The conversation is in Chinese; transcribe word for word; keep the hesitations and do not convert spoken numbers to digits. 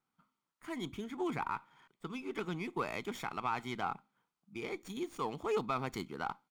看你平时不傻，怎么遇着个女鬼就傻了吧唧的？别急，总会有办法解决的。